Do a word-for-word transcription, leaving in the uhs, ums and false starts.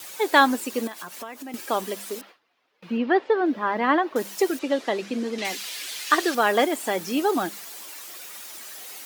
താമസിക്കുന്ന അപ്പാർട്ട്മെന്റ് കോംപ്ലക്സിൽ ദിവസവും ധാരാളം കൊച്ചുകുട്ടികൾ കളിക്കുന്നതിനാൽ അത് വളരെ സജീവമാണ്.